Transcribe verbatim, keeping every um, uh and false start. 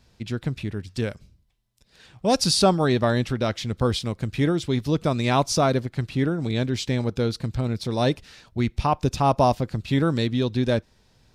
your computer to do. Well, that's a summary of our introduction to personal computers. We've looked on the outside of a computer and we understand what those components are like. We pop the top off a computer. Maybe you'll do that